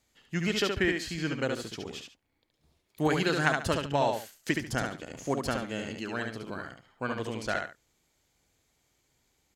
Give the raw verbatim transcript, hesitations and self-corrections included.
You get your picks, he's in a better situation. Where he doesn't have to touch the ball fifty times a game, forty times a game, and get ran into the ground, run on between tackles.